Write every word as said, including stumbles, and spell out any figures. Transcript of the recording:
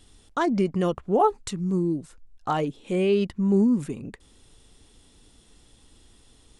I did not want to move. I hate moving.